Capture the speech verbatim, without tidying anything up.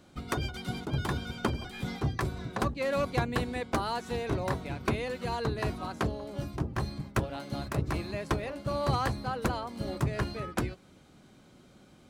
No quiero que a mí me pase lo que a aquel ya le pasó, por andar de chile suelto hasta la mujer perdió.